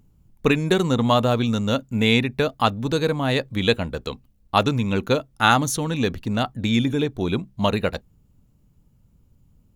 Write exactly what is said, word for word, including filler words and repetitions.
Printer നിർമ്മാതാവിൽ നിന്ന് നേരിട്ട് അത്ഭുതകരമായ വില കണ്ടെത്തും, അത് നിങ്ങൾക്ക് ആമസോണിൽ ലഭിക്കുന്ന ഡീലുകളെ പോലും മറികടക്കും.